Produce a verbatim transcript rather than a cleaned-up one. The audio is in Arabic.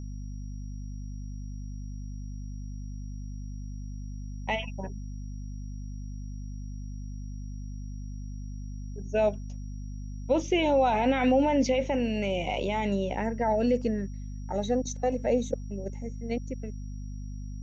ايوه بالظبط. بصي، هو انا عموما شايفه ان، يعني هرجع اقول لك ان علشان تشتغلي في اي شغل وتحسي ان انت